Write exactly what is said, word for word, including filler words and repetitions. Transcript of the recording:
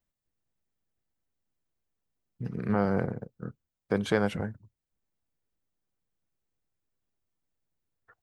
ما تنشينا شوية.